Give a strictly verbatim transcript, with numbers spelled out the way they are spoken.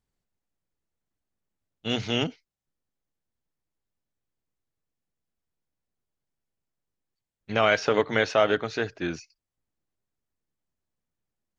Uhum. Não, essa eu vou começar a ver com certeza.